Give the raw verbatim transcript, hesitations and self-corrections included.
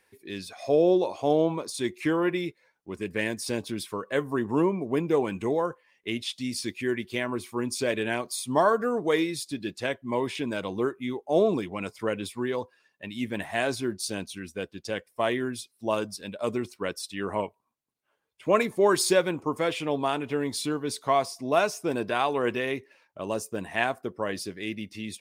is Whole Home Security with advanced sensors for every room, window, and door. H D security cameras for inside and out, smarter ways to detect motion that alert you only when a threat is real, and even hazard sensors that detect fires, floods, and other threats to your home. twenty-four seven professional monitoring service costs less than a dollar a day, uh, less than half the price of A D T's